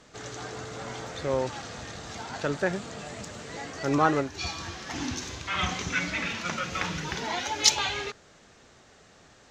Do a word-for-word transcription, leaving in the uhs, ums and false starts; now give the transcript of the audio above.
तो चलते हैं हनुमान मंदिर।